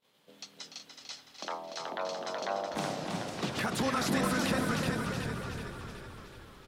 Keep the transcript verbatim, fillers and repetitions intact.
Katona steht für Kämpfe.